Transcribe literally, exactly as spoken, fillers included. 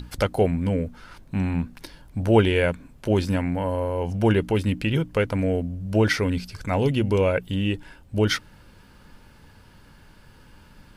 в таком, ну, более позднем, в более поздний период, поэтому больше у них технологий было и больше